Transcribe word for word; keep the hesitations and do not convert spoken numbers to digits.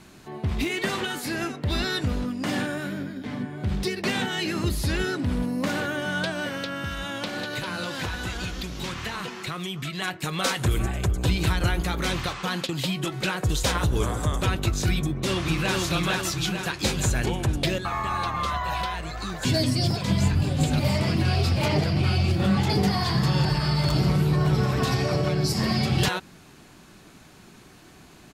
Hiduplah sepenuhnya, dirgahayu semua. Kalau kata itu kota, kami binatang madun. Lihat rangkap-rangkap pantun hidup beratus tahun. Bangkit seribu perwira, selamat sejuta insan. Gelap dalam matahari ini.